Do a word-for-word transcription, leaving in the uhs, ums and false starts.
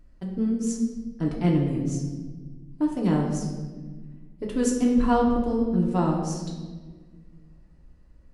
Titans and enemies. Nothing else. It was impalpable and vast.